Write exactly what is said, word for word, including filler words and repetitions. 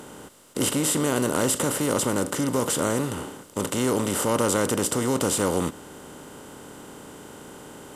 Ich gieße mir einen Eiskaffee aus meiner Kühlbox ein und gehe um die Vorderseite des Toyotas herum.